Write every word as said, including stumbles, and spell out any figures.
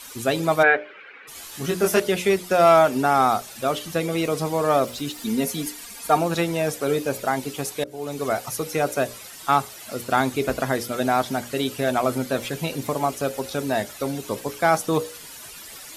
zajímavé. Můžete se těšit na další zajímavý rozhovor příští měsíc. Samozřejmě sledujte stránky České bowlingové asociace a stránky Petr Hajs novinář, na kterých naleznete všechny informace potřebné k tomuto podcastu.